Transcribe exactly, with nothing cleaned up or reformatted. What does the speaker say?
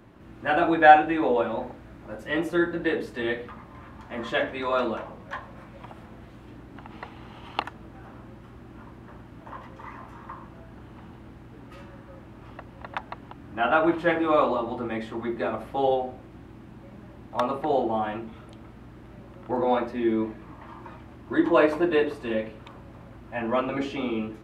Now that we've added the oil, let's insert the dipstick and check the oil level. Now that we've checked the oil level to make sure we've got a full, on the full line, we're going to replace the dipstick and run the machine